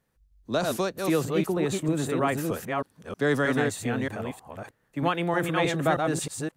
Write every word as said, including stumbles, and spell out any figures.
Left foot feels equally as smooth as the right foot. Very, very nice feeling pedal. If you want any more information about this,